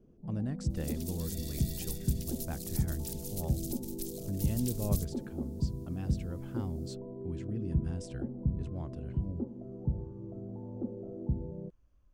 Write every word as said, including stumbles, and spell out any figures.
On the next day, Lord and Lady Chiltern went back to Harrington Hall. When the end of August comes, a master of hounds, who is really a master, is wanted at home.